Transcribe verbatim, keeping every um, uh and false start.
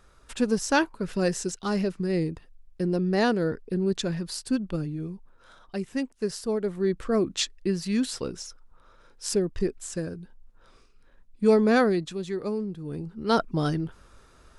To the sacrifices I have made and the manner in which I have stood by you, I think this sort of reproach is useless, Sir Pitt said. Your marriage was your own doing, not mine.